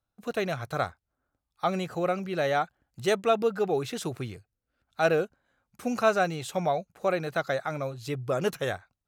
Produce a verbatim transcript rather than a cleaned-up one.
फोथायनो हाथारा! आंनि खौरां बिलाइआ जेब्लाबो गोबावैसो सौफैयो, आरो फुंखाजानि समाव फरायनो थाखाय आंनाव जेबोआनो थाया!